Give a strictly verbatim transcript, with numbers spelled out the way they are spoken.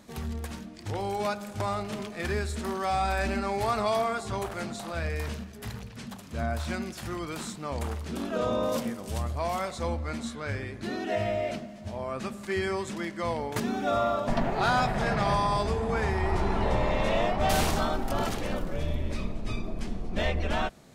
Oh, what fun it is to ride in a one-horse open sleigh, dashing through the snow Doodle. In a one-horse open sleigh. Doodle. O'er the fields we go Doodle. Laughing all the way. Doodle.